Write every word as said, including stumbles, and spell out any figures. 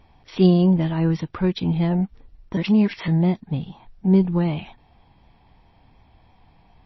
Seeing that I was approaching him, the Knirps met me midway.